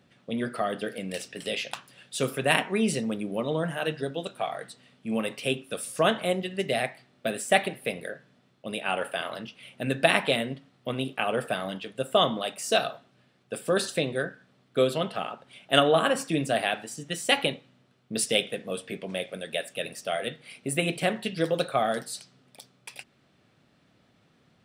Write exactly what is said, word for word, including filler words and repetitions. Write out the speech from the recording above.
when your cards are in this position. So for that reason, when you want to learn how to dribble the cards, you want to take the front end of the deck by the second finger on the outer phalange and the back end on the outer phalange of the thumb, like so. The first finger goes on top, and a lot of students I have, this is the second mistake that most people make when they're getting started, is they attempt to dribble the cards